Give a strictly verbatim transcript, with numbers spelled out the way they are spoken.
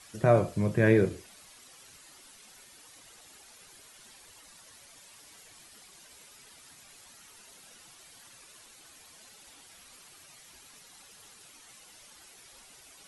estado? ¿Cómo te ha ido?